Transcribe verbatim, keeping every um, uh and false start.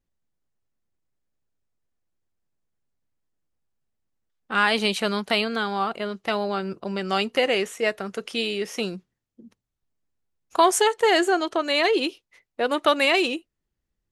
Ai, gente, eu não tenho não, ó. Eu não tenho o o menor interesse. É tanto que, assim, com certeza, eu não tô nem aí. Eu não tô nem aí.